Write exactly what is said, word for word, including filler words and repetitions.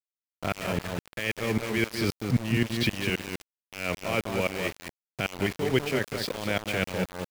Um, and well, maybe this is news to you. Um, by the way, uh, we thought we'd check this on our channel.